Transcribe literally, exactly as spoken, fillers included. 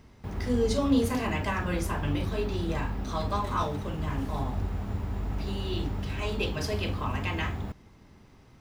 คือช่วงนี้สถานการณ์บริษัทมันไม่ค่อยดีอ่ะเขาต้องเอาคนงานออกพี่ให้เด็กมาช่วยเก็บของแล้วกันนะ